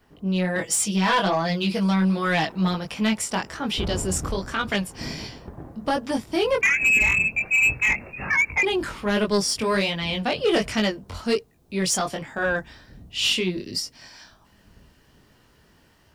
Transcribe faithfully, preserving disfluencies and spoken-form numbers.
near Seattle, and you can learn more at mama connects dot com. She does this cool conference. But the thing about an incredible story, and I invite you to kind of put yourself in her shoes.